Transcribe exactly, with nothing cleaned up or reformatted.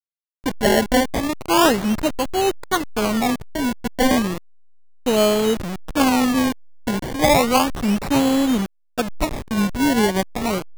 the bed in the cars and put the whole country on my sins to burn. Clothes and candy and small rocks and comb and the best and beauty of it all.